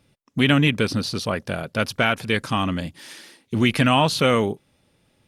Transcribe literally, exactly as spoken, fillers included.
We don't need businesses like that. That's bad for the economy. We can also